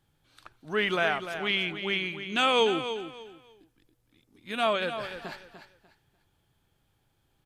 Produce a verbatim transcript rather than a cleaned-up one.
relapse. relapse. We, we, we, we know, know, you know, it,